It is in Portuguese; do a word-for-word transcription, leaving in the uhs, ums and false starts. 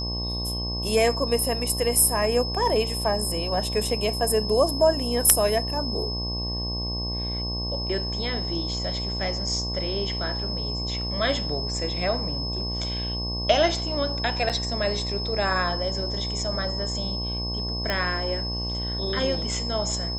E aí eu comecei a me estressar e eu parei de fazer. Eu acho que eu cheguei a fazer duas bolinhas só e acabou. Eu tinha visto, acho que faz uns três, quatro meses, umas bolsas realmente. Elas tinham aquelas que são mais estruturadas, outras que são mais assim, tipo praia. Uhum. Aí eu disse, nossa,